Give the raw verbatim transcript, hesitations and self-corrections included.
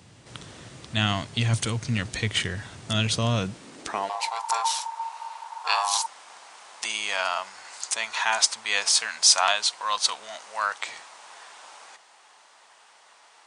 Now, you have to open your picture. Now, there's a lot of problems with this. Is the um, thing has to be a certain size or else it won't work.